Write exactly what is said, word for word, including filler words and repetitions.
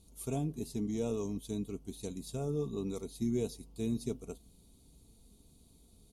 Frank es enviado a un centro especializado donde recibe asistencia para